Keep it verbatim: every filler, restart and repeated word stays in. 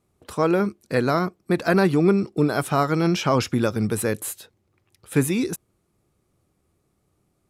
Hauptrolle, Ella, mit einer jungen, unerfahrenen Schauspielerin besetzt. Für sie ist